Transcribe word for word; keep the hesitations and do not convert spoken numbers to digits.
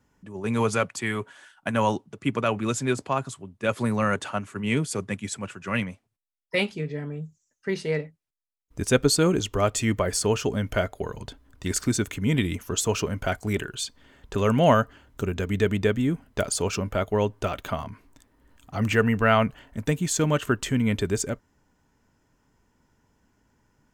Duolingo is up to. I know the people that will be listening to this podcast will definitely learn a ton from you. So thank you so much for joining me. Thank you, Jeremy. Appreciate it. This episode is brought to you by Social Impact World, the exclusive community for social impact leaders. To learn more, go to w w w dot social impact world dot com. I'm Jeremy Brown, and thank you so much for tuning into this episode.